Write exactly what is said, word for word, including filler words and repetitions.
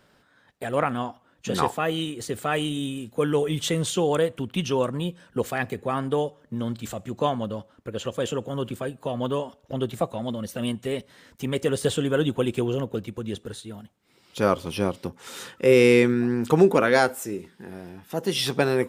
E allora no, cioè se No. fai, se fai quello, il censore tutti i giorni, lo fai anche quando non ti fa più comodo, perché se lo fai solo quando ti fai comodo, quando ti fa comodo, onestamente ti metti allo stesso livello di quelli che usano quel tipo di espressioni. Certo, certo. Ehm, comunque ragazzi, eh, fateci sapere nei